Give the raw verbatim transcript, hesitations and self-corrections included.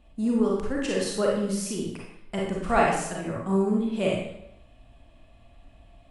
You will purchase what you seek at the price of your own head.